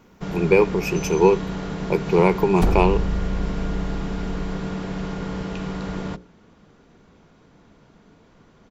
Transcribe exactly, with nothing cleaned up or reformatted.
Amb veu però sense vot, actuarà com a tal